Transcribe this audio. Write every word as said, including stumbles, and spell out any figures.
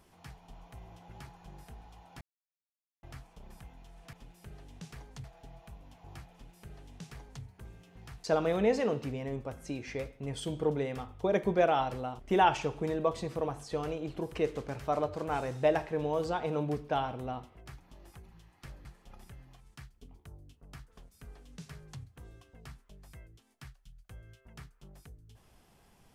Se la maionese non ti viene o impazzisce, nessun problema, puoi recuperarla. Ti lascio qui nel box informazioni il trucchetto per farla tornare bella cremosa e non buttarla.